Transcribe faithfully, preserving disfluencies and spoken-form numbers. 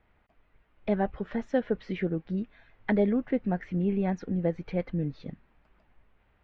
Er war Professor für Psychologie an der Ludwig-Maximilians-Universität München.